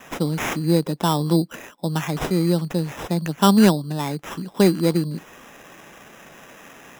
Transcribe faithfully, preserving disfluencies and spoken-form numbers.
所喜悦的道路。我们还是用这三个方面，我们来体会耶利米。